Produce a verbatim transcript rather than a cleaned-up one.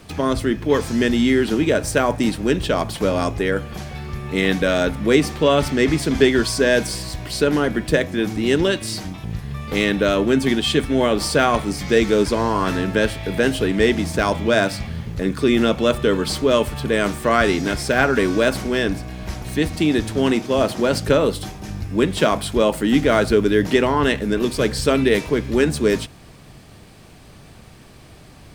Sponsor report for many years, and we got southeast wind chop swell out there. And uh, Waste Plus, maybe some bigger sets, semi-protected at the inlets. And uh, winds are going to shift more out of the south as the day goes on, and eventually maybe southwest, and clean up leftover swell for today on Friday. Now Saturday, west winds, fifteen to twenty plus, west coast. Wind chop swell for you guys over there. Get on it, and it looks like Sunday a quick wind switch.